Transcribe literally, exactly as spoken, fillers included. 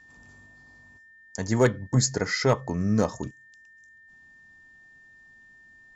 одевать быстро шапку нахуй